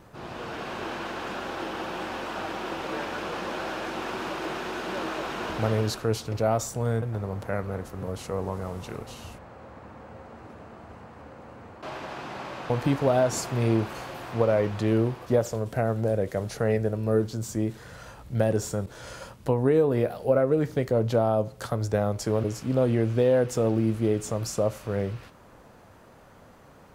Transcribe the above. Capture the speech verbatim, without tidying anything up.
My name is Christian Jocelyn, and I'm a paramedic for North Shore Long Island Jewish. When people ask me what I do, yes, I'm a paramedic. I'm trained in emergency medicine. But really, what I really think our job comes down to is, you know, you're there to alleviate some suffering.